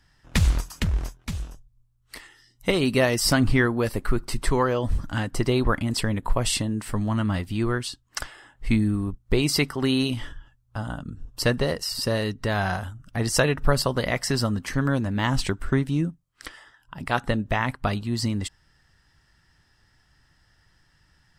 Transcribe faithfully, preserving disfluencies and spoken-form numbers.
Hey guys, Sung here with a quick tutorial. Uh, today we're answering a question from one of my viewers who basically um, said this, said uh, I decided to press all the X's on the trimmer in the master preview. I got them back by using the